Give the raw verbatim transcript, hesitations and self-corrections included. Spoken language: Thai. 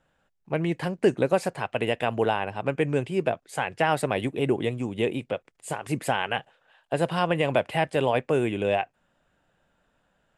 มันมีทั้งตึกแล้วก็สถาปัตยกรรมโบราณนะครับมันเป็นเมืองที่แบบศาลเจ้าสมัยยุคเอโดะยังอยู่เยอะอีกแบบสามสิบศาลอะแล้วสภาพมันยังแบบแทบจะร้อยเปอร์อยู่เลยอะ